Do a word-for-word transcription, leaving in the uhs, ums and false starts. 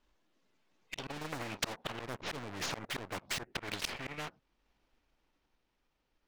Il monumento all'Adozione di San Pio da Pietrelcina